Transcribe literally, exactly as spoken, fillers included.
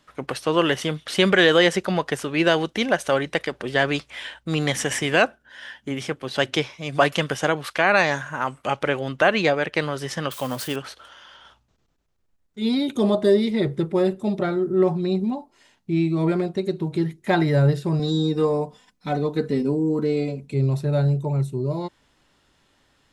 Porque pues todo le siem- siempre le doy así como que su vida útil hasta ahorita que pues ya vi mi necesidad y dije pues hay que, hay que empezar a buscar, a, a a preguntar y a ver qué nos dicen los conocidos. Y como te dije, te puedes comprar los mismos y obviamente que tú quieres calidad de sonido, algo que te dure, que no se dañen con el sudor.